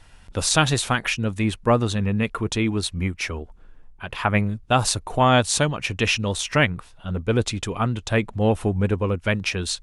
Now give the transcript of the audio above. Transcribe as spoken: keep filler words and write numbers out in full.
The satisfaction of these brothers in iniquity was mutual, at having thus acquired so much additional strength and ability to undertake more formidable adventures,